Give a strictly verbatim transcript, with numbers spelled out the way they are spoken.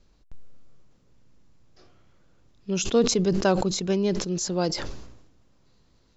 ну что тебе так у тебя нет танцевать